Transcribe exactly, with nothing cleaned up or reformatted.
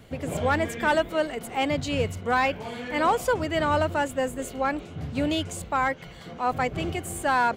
Because one, it's colorful, it's energy, it's bright, and also within all of us there's this one unique spark of, I think it's uh,